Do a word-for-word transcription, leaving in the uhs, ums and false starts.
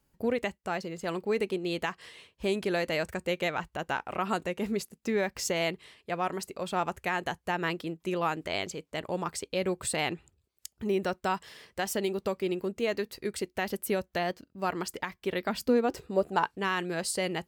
kuritettaisiin, niin siellä on kuitenkin niitä henkilöitä, jotka tekevät tätä rahan tekemistä työkseen ja varmasti osaavat kääntää tämänkin tilanteen sitten omaksi edukseen. Niin tota, tässä niinku toki niinku tietyt yksittäiset sijoittajat varmasti äkkirikastuivat, mutta mä näen myös sen, että